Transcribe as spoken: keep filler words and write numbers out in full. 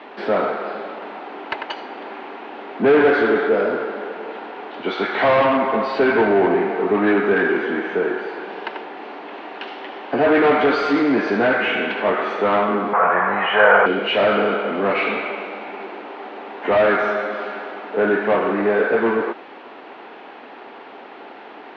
Silence. No rhetoric there, just a calm and sober warning of the real dangers we face. And having not just seen this in action in Pakistan, Indonesia, and China and Russia, drives early part of the year ever